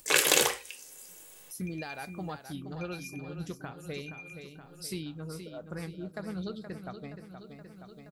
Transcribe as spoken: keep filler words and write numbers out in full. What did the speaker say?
Similar a como aquí, nosotros decimos mucho café. Sí, nosotros, por ejemplo, el café, nosotros el café.